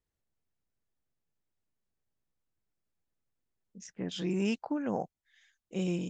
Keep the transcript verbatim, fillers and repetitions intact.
Es que es ridículo. Eh,